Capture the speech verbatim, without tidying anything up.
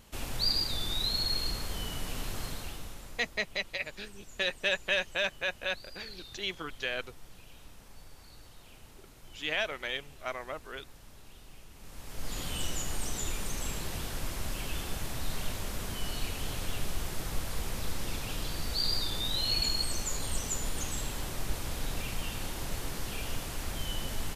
T for dead. She had her name. I don't remember it.